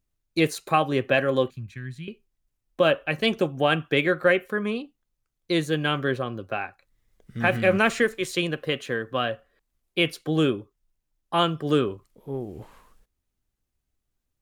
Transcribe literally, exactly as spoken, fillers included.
it's probably a better looking jersey. But I think the one bigger gripe for me is the numbers on the back. Mm-hmm. Have, I'm not sure if you've seen the picture, but it's blue on blue. Ooh.